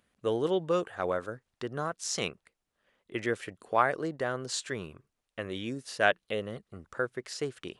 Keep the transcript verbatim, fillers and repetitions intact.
The little boat, however, did not sink. It drifted quietly down the stream, and the youth sat in it in perfect safety.